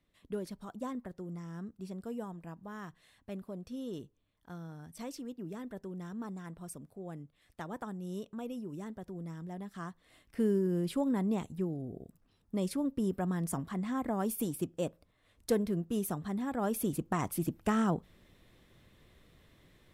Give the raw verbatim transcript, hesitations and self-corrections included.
โดยเฉพาะย่านประตูน้ำดิฉันก็ยอมรับว่าเป็นคนที่ใช้ชีวิตอยู่ย่านประตูน้ำมานานพอสมควรแต่ว่าตอนนี้ไม่ได้อยู่ย่านประตูน้ำแล้วนะคะคือช่วงนั้นเนี่ยอยู่ในช่วงปีประมาณสองพันห้าร้อยสี่สิบเอ็ดจนถึงปีสองพันห้าร้อยสี่สิบแปด สี่สิบเก้า